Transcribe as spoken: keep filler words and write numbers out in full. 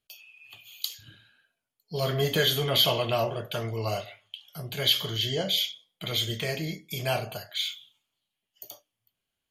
L'ermita és d'una sola nau rectangular, amb tres crugies, presbiteri i nàrtex.